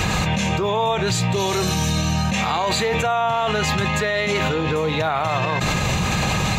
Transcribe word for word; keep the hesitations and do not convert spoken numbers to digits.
door de storm, al zit alles me tegen door jou.